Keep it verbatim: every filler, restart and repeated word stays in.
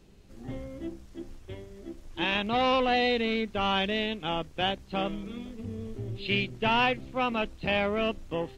An old lady died in a bathtub. She died from a terrible